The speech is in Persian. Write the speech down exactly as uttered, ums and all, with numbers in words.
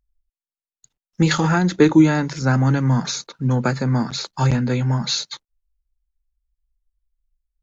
میخواهند بگویند زمان ماست، نوبت ماست، آیندهی ماست.